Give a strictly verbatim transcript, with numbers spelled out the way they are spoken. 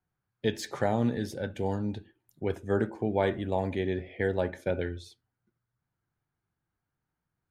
Its crown is adorned with vertical white elongated hair-like feathers.